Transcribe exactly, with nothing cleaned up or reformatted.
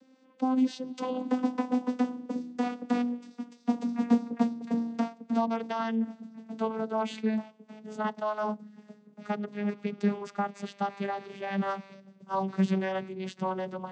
Dobar dan, dobrodošli. Znate ono, kad na primjer pitaju muškarca šta ti radi žena, a on kaže ne radi ništa, ona je doma.